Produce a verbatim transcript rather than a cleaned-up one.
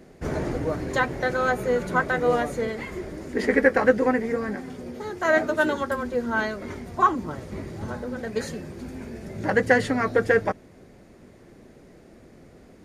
চার টাকাও আছে, ছ টাকাও আছে। সেক্ষেত্রে তাদের দোকানে ভিড় হয় না? তাদের দোকানে মোটামুটি হয়, কম হয়, আমার দোকানটা বেশি। তাদের চায়ের সঙ্গে আপনার চায়ের